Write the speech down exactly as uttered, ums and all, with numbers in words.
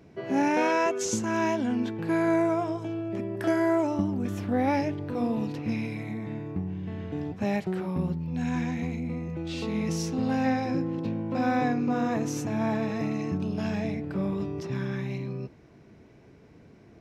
That silent girl, the girl with red gold hair, that cold night she slept by my side like old time.